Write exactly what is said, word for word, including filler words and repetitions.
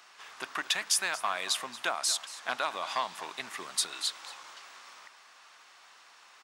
that protects their eyes from dust and other harmful influences.